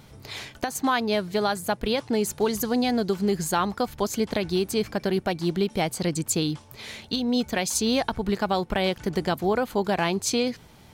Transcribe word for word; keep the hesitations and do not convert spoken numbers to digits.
Тасмания ввела запрет на использование надувных замков после трагедии, в которой погибли пятеро детей. И МИД России опубликовал проекты договоров о гарантии